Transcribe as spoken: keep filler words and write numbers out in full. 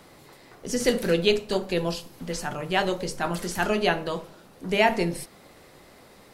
Ese es el proyecto que hemos desarrollado, que estamos desarrollando, de atención.